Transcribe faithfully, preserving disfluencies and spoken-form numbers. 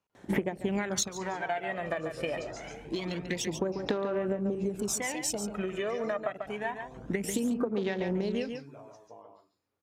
a los seguros agrarios en Andalucía. Y en el presupuesto de dos mil dieciséis se incluyó una partida de cinco millones y medio